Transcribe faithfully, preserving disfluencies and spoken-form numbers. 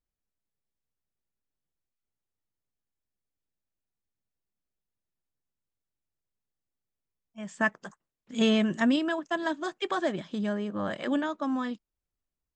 Exacto. Em, a mí me gustan los dos tipos de viajes, yo digo, eh, uno como el